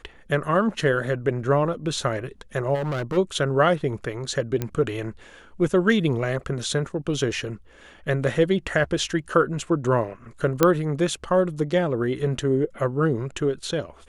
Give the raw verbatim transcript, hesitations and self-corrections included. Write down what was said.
An armchair had been drawn up beside it, and all my books and writing things had been put in, with a reading lamp in the central position, and the heavy tapestry curtains were drawn, converting this part of the gallery into a room to itself.